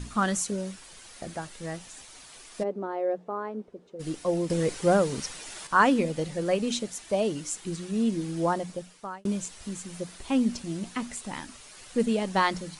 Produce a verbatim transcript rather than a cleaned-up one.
Connoisseur, said Doctor X, to admire a fine picture the older it grows. I hear that her ladyship's face is really one of the finest pieces of painting extant, with the advantage